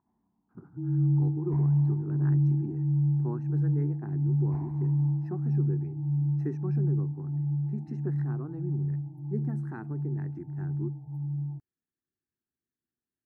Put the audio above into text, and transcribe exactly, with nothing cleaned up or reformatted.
آهو رو باش، جمله بعد عجیبیه. پاش مثل نی قلیون باریکه. شاخشو ببین، چشماشو نگاه کن، هیچیش به خرا نمیمونه. یکی از خرها که نجیب تر بود